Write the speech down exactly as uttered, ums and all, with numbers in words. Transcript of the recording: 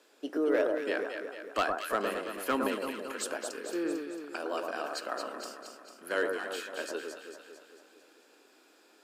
Iguro. Yeah, yeah. But from a filmmaking perspective, mm. I love Alex Garland very much as a